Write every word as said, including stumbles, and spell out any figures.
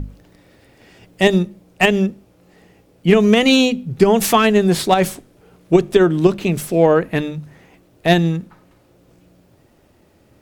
And, and you know, many don't find in this life what they're looking for, and, and